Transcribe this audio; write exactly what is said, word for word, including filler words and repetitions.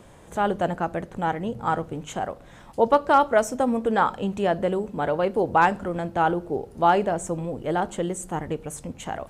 పత్రాలు తనఖా పెడుతున్నారని ఆరోపించారు. ఓ పక్క ప్రస్తుతం ఉంటున్న ఇంటి అద్దెలు, మరోవైపు బ్యాంక్ రుణం తాలూకు వాయిదా సొమ్ము ఎలా చెల్లిస్తారని ప్రశ్నించారు.